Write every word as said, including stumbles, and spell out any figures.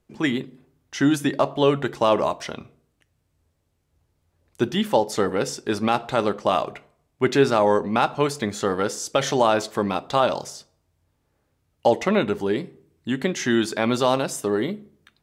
complete, choose the Upload to Cloud option. The default service is MapTiler Cloud, which is our map hosting service specialized for map tiles. Alternatively, you can choose Amazon S three,